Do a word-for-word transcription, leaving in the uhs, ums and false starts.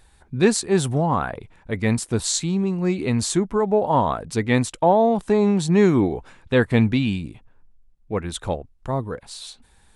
This is why, against the seemingly insuperable odds, against all things new, there can be what is called progress.